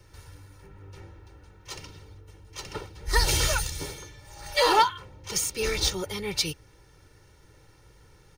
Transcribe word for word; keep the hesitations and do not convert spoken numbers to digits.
The spiritual energy.